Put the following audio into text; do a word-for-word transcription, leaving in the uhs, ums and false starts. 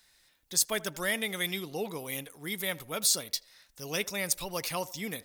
Despite the branding of a new logo and revamped website, the Lakelands Public Health Unit